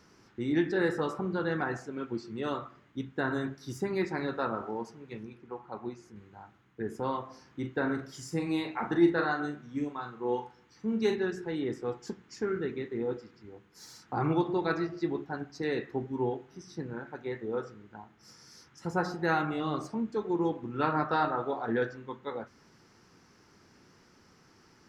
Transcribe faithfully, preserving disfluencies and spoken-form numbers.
일 절에서 삼 절의 말씀을 보시면 입다는 기생의 자녀다라고 성경이 기록하고 있습니다. 그래서 입다는 기생의 아들이다라는 이유만으로 형제들 사이에서 축출되게 되어지지요. 아무것도 가지지 못한 채 도구로 피신을 하게 되어집니다. 사사시대하면 성적으로 문란하다라고 알려진 것과 같습니다.